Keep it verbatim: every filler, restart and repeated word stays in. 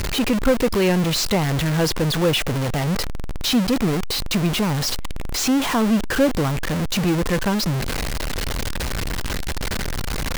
She could perfectly understand her husband's wish for the event. She didn't, to be just, see how he could like her to be with her cousin.